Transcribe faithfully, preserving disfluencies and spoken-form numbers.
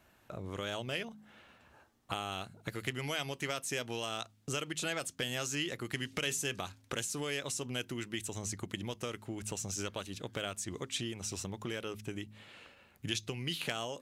v Royal Mail. A ako keby moja motivácia bola zarobiť čo najviac peňazí, ako keby pre seba, pre svoje osobné túžby. Chcel som si kúpiť motorku, chcel som si zaplatiť operáciu očí, nosil som okuliare vtedy. Kdežto Michal